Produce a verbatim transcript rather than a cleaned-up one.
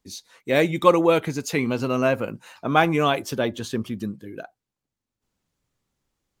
Yeah, you've got to work as a team, as an eleven. And Man United today just simply didn't do that.